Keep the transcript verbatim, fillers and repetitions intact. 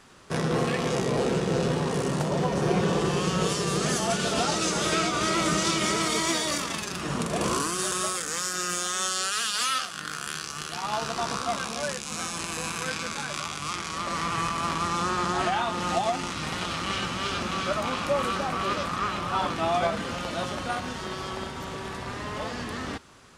Nou, dat is het